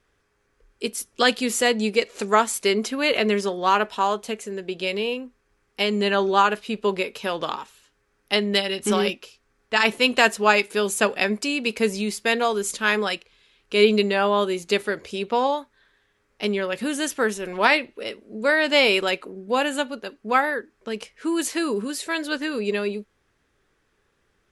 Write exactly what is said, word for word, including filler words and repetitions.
it's like you said, you get thrust into it and there's a lot of politics in the beginning and then a lot of people get killed off. And then it's mm-hmm. like, I think that's why it feels so empty, because you spend all this time like getting to know all these different people and you're like, who's this person? Why, where are they? Like, what is up with the, why are, like, who's who? Who's friends with who? You know, you,